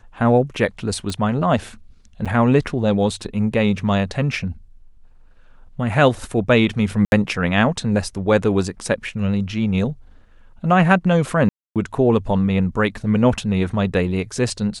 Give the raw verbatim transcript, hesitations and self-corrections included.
how objectless was my life, and how little there was to engage my attention. My health forbade me from venturing out unless the weather was exceptionally genial, and I had no friends who would call upon me and break the monotony of my daily existence